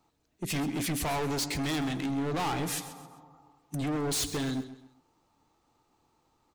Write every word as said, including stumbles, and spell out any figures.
If you, if you follow this commandment in your life, you will spend